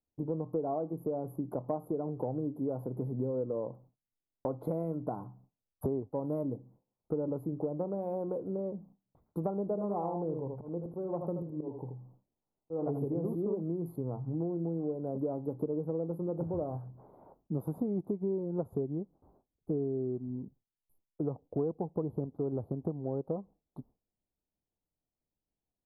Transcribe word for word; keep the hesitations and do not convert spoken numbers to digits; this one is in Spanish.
Tipo, no esperaba que sea así, capaz si era un cómic iba a ser, qué sé yo, de los ochenta, Sí, ponele. Pero a los cincuenta me, me, me totalmente anonadado me dejó, realmente fue bastante loco. Pero la serie en sí incluso, buenísima, muy muy buena, ya, ya quiero que salga la segunda temporada. no sé si viste que en la serie em, los cuerpos, por ejemplo, de la gente muerta,